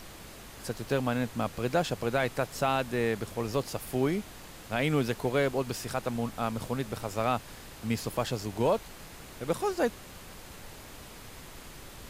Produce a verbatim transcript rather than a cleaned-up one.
קצת יותר מעניינת מהפרידה, שהפרידה הייתה צעד בכל זאת צפוי. ראינו את זה קורה עוד בשיחת המכונית בחזרה מסופש הזוגות, ובכל זאת